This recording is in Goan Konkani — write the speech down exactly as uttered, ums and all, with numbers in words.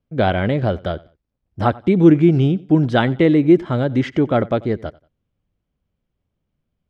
गाराणें घालतात. धाकटीं भुरगीं न्ही पूण जाणटे लेगीत हांगा दिश्ट्यो काडपाक येतात.